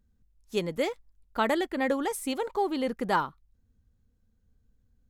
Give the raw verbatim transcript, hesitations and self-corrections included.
என்னது, கடலுக்கு நடுவுல சிவன் கோவில் இருக்குதா?